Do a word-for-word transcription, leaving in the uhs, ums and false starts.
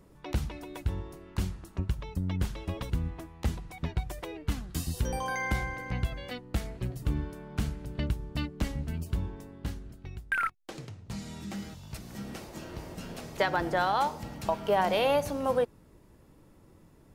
자, 먼저 어깨 아래 손목을